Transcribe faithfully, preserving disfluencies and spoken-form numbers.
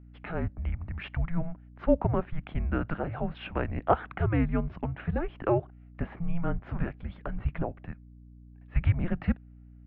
Neben dem Studium, zwei Komma vier Kinder, drei Hausschweine, acht Chamäleons und vielleicht auch, dass niemand so wirklich an sie glaubte. Sie geben ihre Tipps